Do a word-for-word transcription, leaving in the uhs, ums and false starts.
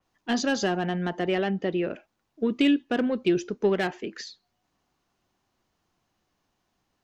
Es basaven en material anterior, útil per motius topogràfics.